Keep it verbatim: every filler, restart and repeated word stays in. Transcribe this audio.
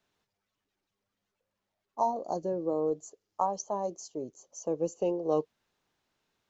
All other roads are side streets servicing local.